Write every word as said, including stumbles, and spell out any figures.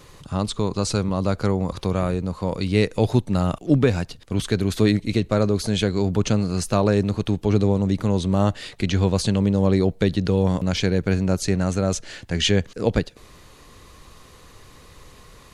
Hansko, zase mladá krv, ktorá jednoducho je ochotná ubehať ruské družstvo, i keď paradoxne, že Bočan stále jednoducho tú požadovanú výkonnosť má, keďže ho vlastne nominovali opäť do našej reprezentácie na zraz. Takže opäť